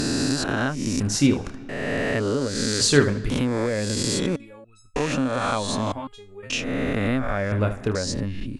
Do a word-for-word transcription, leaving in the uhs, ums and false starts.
concealed. Servant became aware that the studio was the portion of the house in haunting which Empire left the rest in peace.